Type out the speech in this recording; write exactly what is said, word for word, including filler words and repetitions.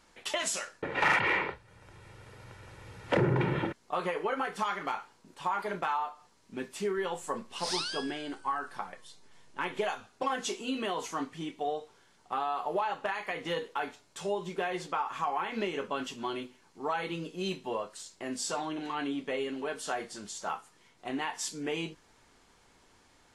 Kiss her! Okay, what am I talking about? I'm talking about material from public domain archives. I get a bunch of emails from people. Uh, a while back I did, I told you guys about how I made a bunch of money writing ebooks and selling them on eBay and websites and stuff. And that's made